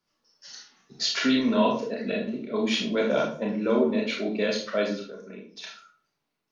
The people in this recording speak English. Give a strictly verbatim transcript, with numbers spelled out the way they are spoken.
Extreme North Atlantic Ocean weather and low natural gas prices were blamed.